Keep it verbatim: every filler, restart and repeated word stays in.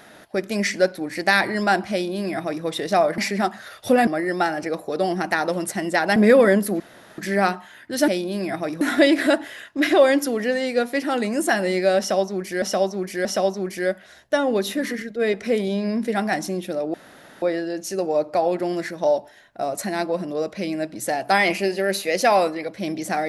会定时的组织大家日漫配音，然后以后学校实际上后来什么日漫的这个活动的话，大家都会参加，但没有人组织啊，就像配音，然后以后一个没有人组织的一个非常零散的一个小组织小组织小组织。但我确实是对配音非常感兴趣的，我我也记得我高中的时候呃参加过很多的配音的比赛，当然也是就是学校的这个配音比赛而已。